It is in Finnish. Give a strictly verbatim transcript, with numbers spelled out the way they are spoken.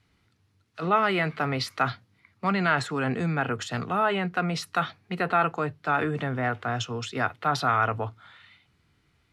laajentamista, moninaisuuden ymmärryksen laajentamista, mitä tarkoittaa yhdenvertaisuus ja tasa-arvo